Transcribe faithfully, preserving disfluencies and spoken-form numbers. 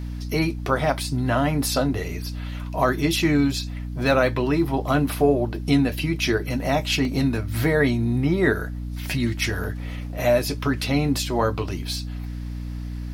eight, perhaps nine Sundays are issues that I believe will unfold in the future, and actually in the very near future, as it pertains to our beliefs.